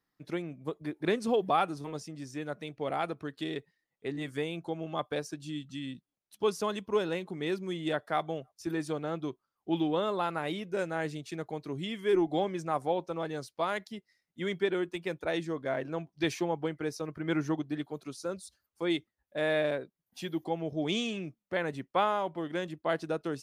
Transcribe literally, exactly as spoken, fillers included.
entrou em grandes roubadas, vamos assim dizer, na temporada, porque ele vem como uma peça de, de disposição ali para o elenco mesmo e acabam se lesionando o Luan lá na ida, na Argentina contra o River, o Gomes na volta no Allianz Parque, e o Imperiur tem que entrar e jogar. Ele não deixou uma boa impressão no primeiro jogo dele contra o Santos, foi é, tido como ruim, perna de pau por grande parte da torcida.